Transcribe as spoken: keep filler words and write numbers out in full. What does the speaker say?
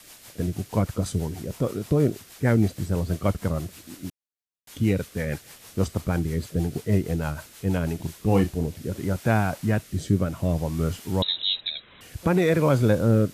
niin kuin katkaisuun. Ja to, toi käynnisti sellaisen katkeran kierteen, josta bändi ei sitten niin kuin, ei enää, enää niin kuin toipunut. Ja, ja tämä jätti syvän haavan myös rock. Bändin erilaisille ö,